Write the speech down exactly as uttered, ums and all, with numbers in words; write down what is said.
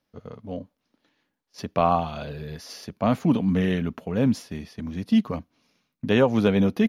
euh, bon, c'est pas, euh, c'est pas un foudre. Mais le problème, c'est, c'est Musetti, quoi. D'ailleurs, vous avez noté